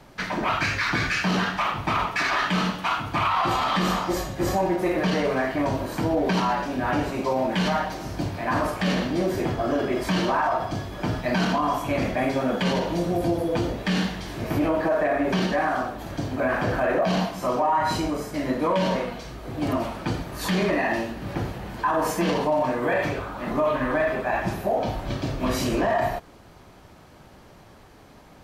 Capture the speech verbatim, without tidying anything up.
This, this one particular day when I came home from school, I, you know, I usually go home and practice, and I was playing the music a little bit too loud, and my mom came and banged on the door. If you don't cut that music down, I'm gonna have to cut it off. So while she was in the doorway, you know, screaming at me, I was still holding the record and rubbing the record back and forth. When she left,